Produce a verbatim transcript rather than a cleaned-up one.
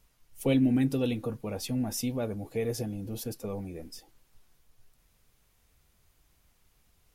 Fue el momento de la incorporación masiva de mujeres en la industria estadounidense.